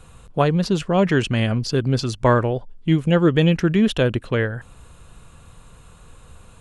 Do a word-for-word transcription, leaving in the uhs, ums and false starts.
"Why, Missus Rogers, ma'am," said Missus Bartle, "you've never been introduced, I declare."